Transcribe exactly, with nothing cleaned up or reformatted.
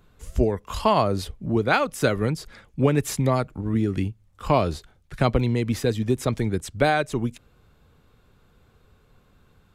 for cause without severance when it's not really cause. The company maybe says you did something that's bad, so we